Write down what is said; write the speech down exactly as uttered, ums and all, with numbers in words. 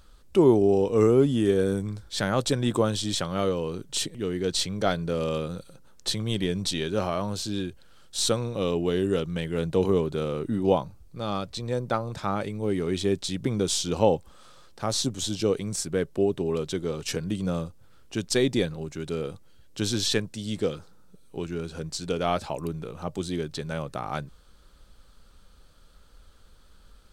对我而言，想要建立关系，想要有有一个情感的亲密连结，这好像是生而为人每个人都会有的欲望。那今天当他因为有一些疾病的时候，他是不是就因此被剥夺了这个权利呢？就这一点，我觉得就是先第一个，我觉得很值得大家讨论的，它不是一个简单有答案。